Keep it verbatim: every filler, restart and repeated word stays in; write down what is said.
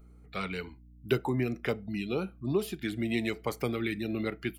Далее. Документ Кабмина вносит изменения в постановление номер пятьсот